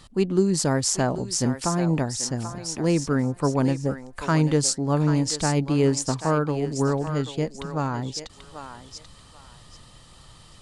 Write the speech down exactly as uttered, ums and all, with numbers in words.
We'd lose ourselves and find ourselves laboring for one of the kindest, lovingest ideas the hard old world has yet devised.